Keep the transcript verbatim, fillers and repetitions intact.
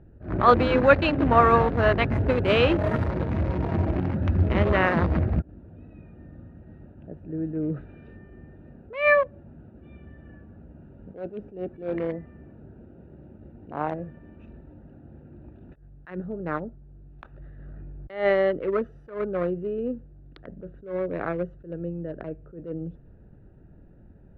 I'll be working tomorrow for the next two days. And uh, that's Lulu. Meow. Go to sleep, Lulu. Bye. I'm home now. And it was so noisy at the floor where I was filming that I couldn't